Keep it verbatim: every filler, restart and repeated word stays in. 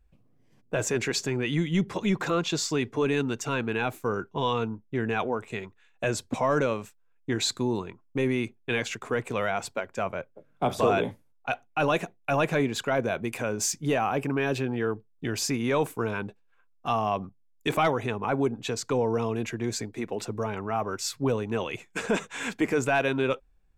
That's interesting that you you you consciously put in the time and effort on your networking as part of your schooling, maybe an extracurricular aspect of it. Absolutely. But I, I like I like how you describe that because yeah, I can imagine your your C E O friend. Um, if I were him, I wouldn't just go around introducing people to Brian Roberts willy-nilly because that ended up